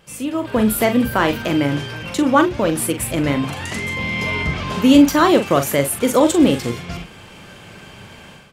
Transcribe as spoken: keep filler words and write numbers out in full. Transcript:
zero point seven five millimeters to one point six millimeters. The entire process is automated.